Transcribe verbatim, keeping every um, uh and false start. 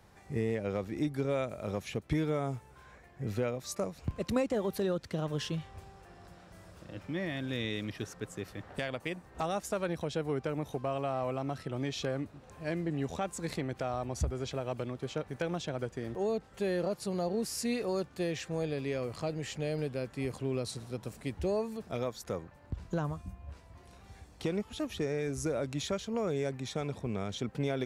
הרב איגרא, הרב שפירא והרב סתיו. את מי היית רוצה להיות כרב ראשי? את מי? אין לי מישהו ספציפי. יאיר לפיד? הרב סתיו אני חושב הוא יותר מחובר לעולם החילוני שהם הם במיוחד צריכים את המוסד הזה של הרבנות יותר מאשר הדתיים. או את רצון הרוסי או את שמואל אליהו. אחד משניהם לדעתי יכלו לעשות את התפקיד טוב. הרב סתיו. למה? כי אני חושב שהגישה שלו היא הגישה הנכונה של פנייה